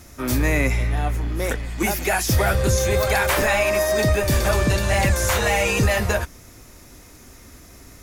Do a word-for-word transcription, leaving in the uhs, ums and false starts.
Me. We've got struggles, we've got pain. If we've been holding the land slain and the